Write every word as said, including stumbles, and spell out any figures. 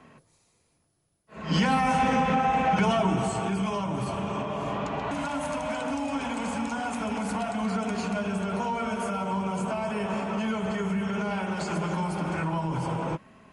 Я белорус, из Беларуси. В пятнадцатом году или восемнадцатом мы с вами уже начинали знакомиться, но настали нелегкие времена, и наше знакомство прервалось.